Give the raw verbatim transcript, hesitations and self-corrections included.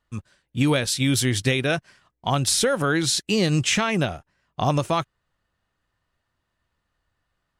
U S users' data on servers in China. On the Fox